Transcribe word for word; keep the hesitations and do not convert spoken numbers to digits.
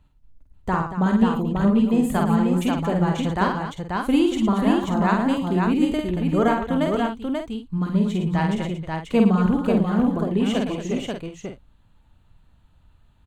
તાપમાનની ગોઠવણીને સમાયોજિત કરવા છતાં ફ્રીજ મારા ખોરાકને કેવી રીતે ઠંડો રાખતું નથી, મને ચિંતા છે કે મારું કહેવાનું બગડી શકે છે.